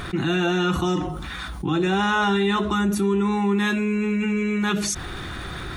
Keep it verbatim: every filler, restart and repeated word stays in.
آخر ولا يقتلون النفس